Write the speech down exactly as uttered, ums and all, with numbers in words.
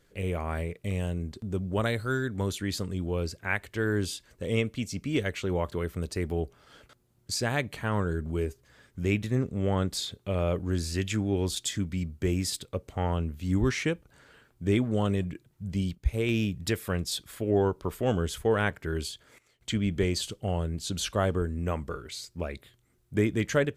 A I. And the what I heard most recently was actors, the A M P T P actually walked away from the table. SAG countered with they didn't want uh, residuals to be based upon viewership. They wanted the pay difference for performers, for actors, to be based on subscriber numbers. Like they, they tried to